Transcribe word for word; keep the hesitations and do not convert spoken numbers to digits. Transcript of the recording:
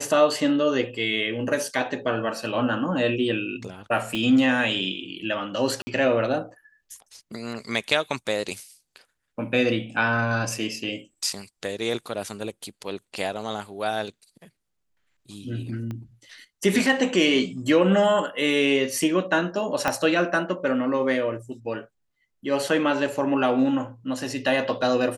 estado siendo de que un rescate para el Barcelona, ¿no? Él y el Claro. Rafinha y Lewandowski, creo, ¿verdad? Mm, Me quedo con Pedri. Con Pedri. Ah, sí, sí. Sí, Pedri es el corazón del equipo, el que arma la jugada. el- Y Ujú. Sí, fíjate que yo no eh, sigo tanto, o sea, estoy al tanto, pero no lo veo el fútbol. Yo soy más de Fórmula uno. No sé si te haya tocado ver